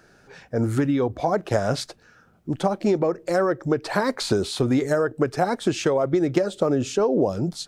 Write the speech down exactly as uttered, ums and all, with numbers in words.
and video podcast. I'm talking about Eric Metaxas. So the Eric Metaxas Show, I've been a guest on his show once,